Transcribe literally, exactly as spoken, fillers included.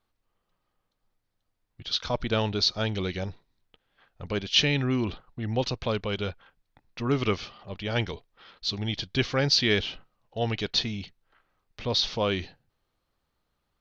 We just copy down this angle again, and by the chain rule we multiply by the derivative of the angle. So we need to differentiate omega t plus phi